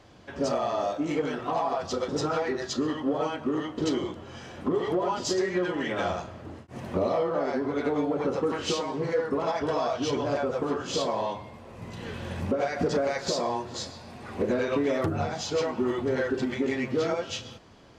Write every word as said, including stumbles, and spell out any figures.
Uh, even odds, but tonight it's Group One, Group Two. Group One, Stadium Arena. All right, we're going to go with the first song here. Black Lodge, you'll have the first song. Back-to-back songs. And that'll be our last drum group here to be getting judged.